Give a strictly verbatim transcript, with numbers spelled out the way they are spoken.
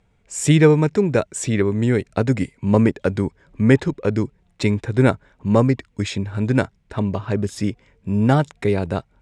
ꯁꯤꯔꯕ ꯃꯇꯨꯡꯗ ꯁꯤꯔꯕ ꯃꯤꯑꯣꯏ ꯑꯗꯨꯒꯤ ꯃꯃꯤꯠ ꯑꯗꯨ ꯃꯤꯠꯊꯨꯞ ꯑꯗꯨ ꯆꯤꯡꯊꯗꯨꯅ ꯃꯃꯤꯠ ꯎꯏꯁꯤꯟꯍꯟꯗꯨꯅ ꯊꯝꯕ ꯍꯥꯏꯕꯁꯤ ꯅꯥꯠ ꯀꯌꯥꯗ